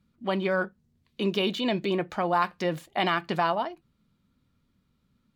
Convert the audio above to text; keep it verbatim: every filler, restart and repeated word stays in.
when you're engaging and being a proactive and active ally?